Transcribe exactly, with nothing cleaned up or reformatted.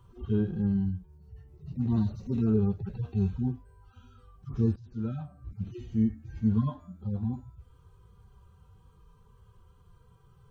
euh, dans le patate et tout, là, suivant, pardon.